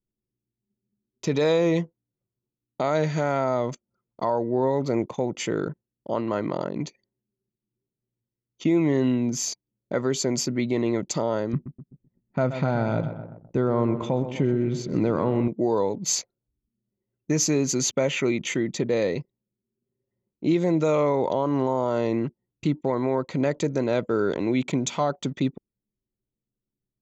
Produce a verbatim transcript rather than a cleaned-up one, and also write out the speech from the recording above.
Today, I have our world and culture on my mind. Humans, ever since the beginning of time, have had their own cultures and their own worlds. This is especially true today. Even though online people are more connected than ever and we can talk to people